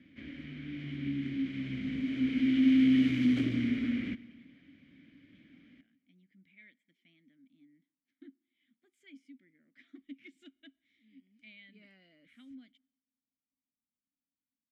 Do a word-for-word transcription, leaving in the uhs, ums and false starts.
Superhero comics. Mm-hmm. And yes. how much